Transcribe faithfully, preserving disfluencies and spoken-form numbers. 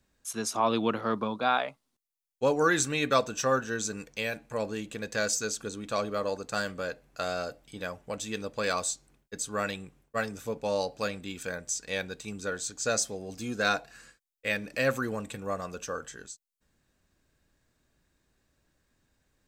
It's this Hollywood Herbo guy. What worries me about the Chargers, and Ant probably can attest this because we talk about it all the time, but, uh, you know, once you get in the playoffs, it's running running the football, playing defense, and the teams that are successful will do that, and everyone can run on the Chargers.